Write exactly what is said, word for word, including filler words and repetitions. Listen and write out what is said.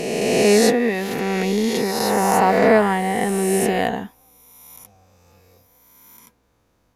South Carolina, and Louisiana.